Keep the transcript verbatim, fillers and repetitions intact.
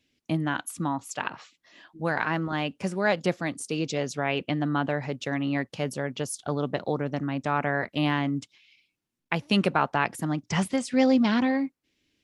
in that small stuff where I'm like, cause we're at different stages, right? In the motherhood journey, your kids are just a little bit older than my daughter. And I think about that cause I'm like, does this really matter?